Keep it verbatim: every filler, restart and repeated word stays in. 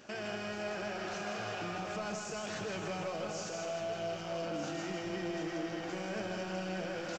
نفس صخره برا سلیمه